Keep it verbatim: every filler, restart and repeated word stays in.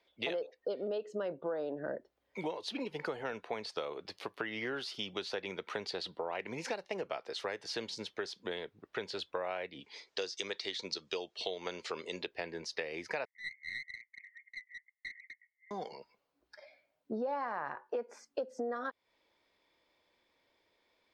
Yeah. And it, it makes my brain hurt. Well, speaking of incoherent points, though, for, for years he was citing The Princess Bride. I mean, he's got to think about this, right? The Simpsons uh, Princess Bride. He does imitations of Bill Pullman from Independence Day. He's got to... Oh. Yeah, it's it's not...